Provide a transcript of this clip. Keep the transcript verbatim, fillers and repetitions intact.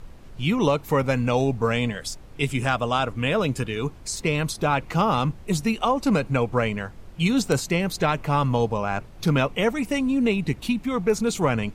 You look for the no-brainers. If you have a lot of mailing to do, Stamps dot com is the ultimate no-brainer. Use the Stamps dot com mobile app to mail everything you need to keep your business running